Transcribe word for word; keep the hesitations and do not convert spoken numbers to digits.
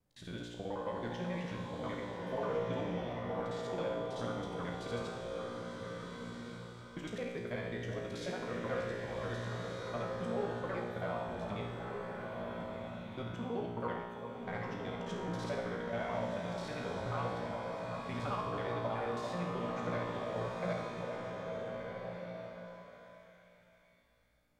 To take advantage of the secondary tool valve. The tool actually two separate valves in a single outlet is operated by a single treadle or pedal.